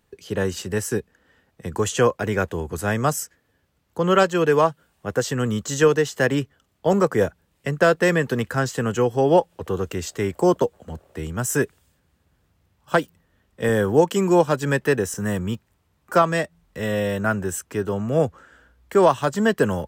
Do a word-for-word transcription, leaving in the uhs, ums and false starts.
平石です。ご視聴ありがとうございます。このラジオでは私の日常でしたり、音楽やエンターテインメントに関しての情報をお届けしていこうと思っています。はい、えー、ウォーキングを始めてですね、みっかめ、えー、なんですけども、今日は初めての